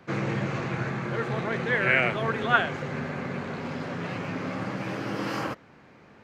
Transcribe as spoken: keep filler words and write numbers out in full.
There's one right there. Yeah. It's already live.